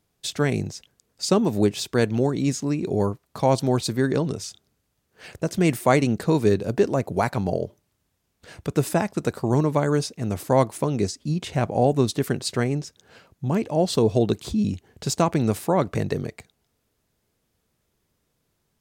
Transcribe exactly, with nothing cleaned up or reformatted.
strains, some of which spread more easily or cause more severe illness. That's made fighting COVID a bit like whack-a-mole. But the fact that the coronavirus and the frog fungus each have all those different strains might also hold a key to stopping the frog pandemic.